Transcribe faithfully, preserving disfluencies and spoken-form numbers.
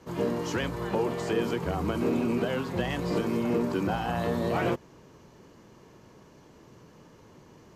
Shrimp boats is a-comin', there's dancing tonight.